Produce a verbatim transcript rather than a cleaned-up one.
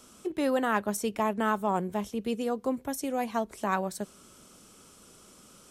Ni'n byw yn agos i Gaernarfon, felly bydd hi o gwmpas i roi help llaw os oedd...